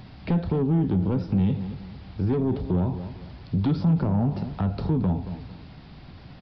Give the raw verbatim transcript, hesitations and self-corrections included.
quatre rue de Bresnay, zéro trois, deux cent quarante à Treban.